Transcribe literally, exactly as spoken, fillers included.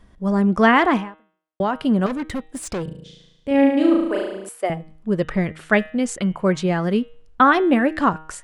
Well, I'm glad I happened walking and overtook the stage. Their new acquaintance said, with apparent frankness and cordiality, I'm Mary Cox.